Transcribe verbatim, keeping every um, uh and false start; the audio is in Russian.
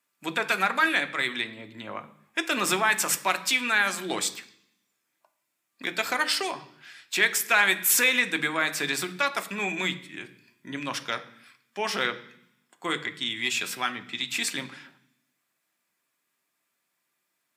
Вот это нормальное проявление гнева. Это называется спортивная злость. Это хорошо. Человек ставит цели, добивается результатов. Ну, мы немножко позже кое-какие вещи с вами перечислим.